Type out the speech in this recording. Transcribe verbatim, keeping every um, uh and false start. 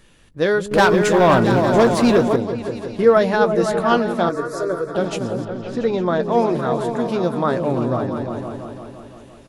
There's Captain Trelawney. What's he to think? Here I have this confounded son of a Dutchman sitting in my own house, drinking of my own wine.